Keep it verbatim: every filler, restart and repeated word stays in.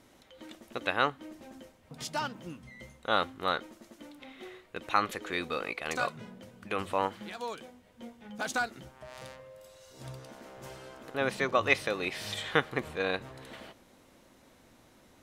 What the hell? Oh, right. The Panther crew, but it kind of got done for. And then we've still got this at least with the